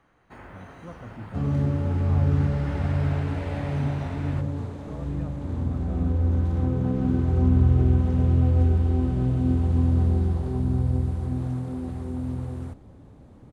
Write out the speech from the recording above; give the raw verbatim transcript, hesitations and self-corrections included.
La capitale.